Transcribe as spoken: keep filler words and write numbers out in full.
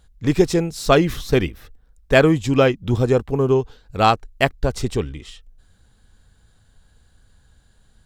লিখেছেন সইফ শেরিফ, তেরোই জুলাই দুহাজার পনেরো, রাত একটা ছেচল্লিশ